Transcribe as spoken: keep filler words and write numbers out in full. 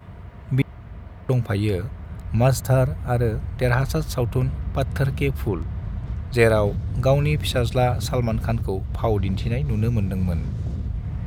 बिथांनि उनाव दंफायो मझधार आरो देरहासाद सावथुन पत्थर के फूल, जेराव गावनि फिसाज्ला सलमान खानखौ फाव दिन्थिनाय नुनो मोनदोंमोन।